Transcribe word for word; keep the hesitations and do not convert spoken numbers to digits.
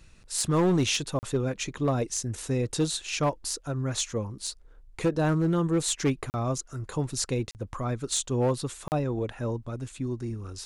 Smolny shut off electric lights in theatres, shops and restaurants, cut down the number of streetcars and confiscated the private stores of firewood held by the fuel dealers.